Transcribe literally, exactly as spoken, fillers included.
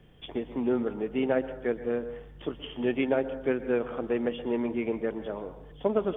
ішінесін нөміріне дейін айтып берді, түр-түсіне дейін айтып берді, қандай машинамен келгендерін жаңағы. Сонда да